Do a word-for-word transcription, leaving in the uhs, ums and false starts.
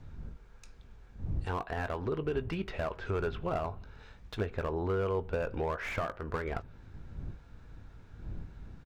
And I'll add a little bit of detail to it as well to make it a little bit more sharp and bring out